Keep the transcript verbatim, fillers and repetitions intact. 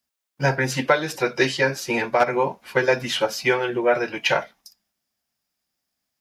La principal estrategia, sin embargo, fue la disuasión en lugar de luchar.